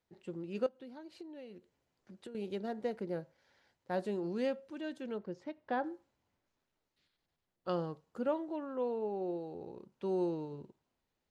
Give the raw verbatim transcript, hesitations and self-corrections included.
좀 이것도 향신료 쪽이긴 한데 그냥 나중에 우에 뿌려주는 그 색감? 어, 그런 걸로 또